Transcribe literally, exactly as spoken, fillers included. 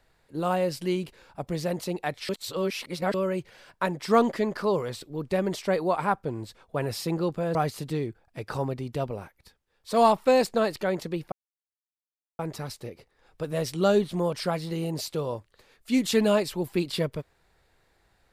Liars League are presenting a story, and Drunken Chorus will demonstrate what happens when a single person tries to do a comedy double act. So our first night's going to be fantastic, but there's loads more tragedy in store. Future nights will feature